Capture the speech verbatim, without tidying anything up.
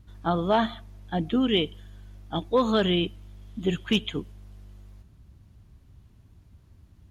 Аллаҳ адуреи аҟәыӷареи дырқәиҭуп.